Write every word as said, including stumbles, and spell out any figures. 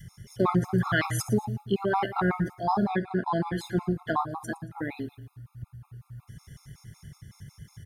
Swanson High School, Eli earned All-American honors from McDonald's seventh grade.